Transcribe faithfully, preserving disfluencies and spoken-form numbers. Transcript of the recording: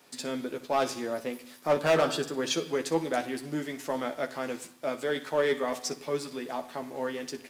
term, but applies here, I think. Part of the paradigm shift that we're, we're talking about here is moving from a, a kind of a very choreographed, supposedly outcome-oriented